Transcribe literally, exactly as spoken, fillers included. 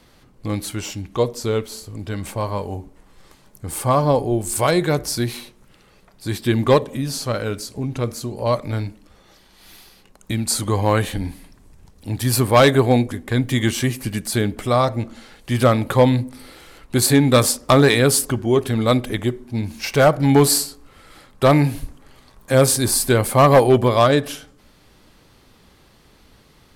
sondern zwischen Gott selbst und dem Pharao. Der Pharao weigert sich, sich dem Gott Israels unterzuordnen, ihm zu gehorchen. Und diese Weigerung, ihr kennt die Geschichte, die zehn Plagen, die dann kommen, bis hin, dass alle Erstgeburt im Land Ägypten sterben muss. Dann erst ist der Pharao bereit,